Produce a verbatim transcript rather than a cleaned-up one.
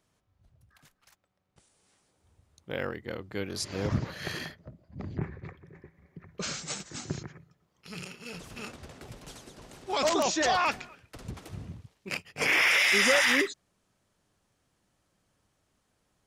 There we go. Good as new. What oh, the shit. fuck? Is that you?